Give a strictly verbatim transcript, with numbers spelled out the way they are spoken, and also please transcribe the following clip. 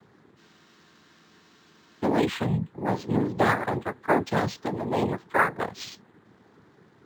The mission was moved out of the protest in the name of progress.